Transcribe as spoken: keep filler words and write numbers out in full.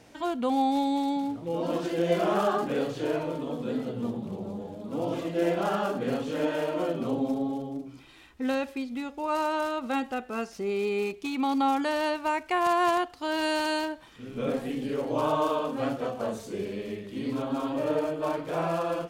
Pardon. Longitera, bergère, non, non, Longitera, bergère, non. Le fils du roi vint à passer, qui m'en enlève à quatre. Le fils du roi vint à passer, qui m'en enlève à quatre.